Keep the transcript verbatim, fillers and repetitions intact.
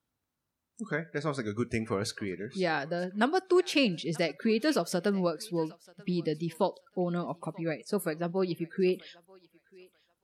Okay, that sounds like a good thing for us creators. Yeah, the number two change is that creators of certain works will be the default owner of copyright. So for example, if you create